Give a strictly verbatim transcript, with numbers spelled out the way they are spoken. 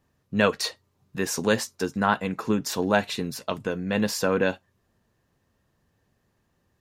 Note: this list does not include selections of the Minnesota